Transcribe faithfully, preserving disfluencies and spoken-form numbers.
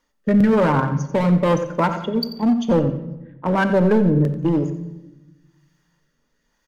The neurons form both clusters and chains along the lumen of these